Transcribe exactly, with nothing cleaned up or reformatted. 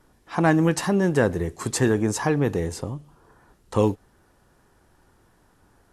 하나님을 찾는 자들의 구체적인 삶에 대해서 더욱